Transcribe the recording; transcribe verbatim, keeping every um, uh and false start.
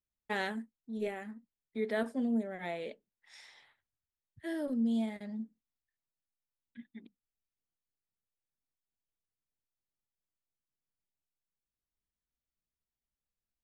Yeah, yeah, you're definitely right. Oh man.